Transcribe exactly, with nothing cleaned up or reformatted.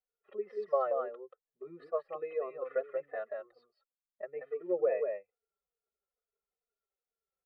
Fleece smiled, blew softly on the friendly phantoms, and they flew away.